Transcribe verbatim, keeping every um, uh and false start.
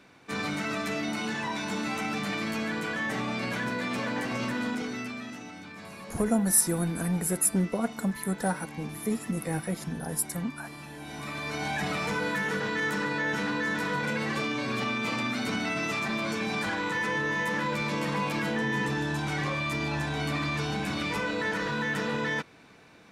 Apollo-Missionen eingesetzten Bordcomputer hatten weniger Rechenleistung als